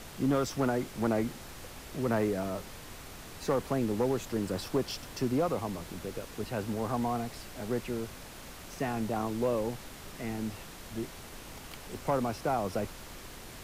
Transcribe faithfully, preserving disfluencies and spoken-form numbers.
You notice when I when I when I uh, started playing the lower strings, I switched to the other humbucking pickup, which has more harmonics, a richer sound down low, and the, part of my style is I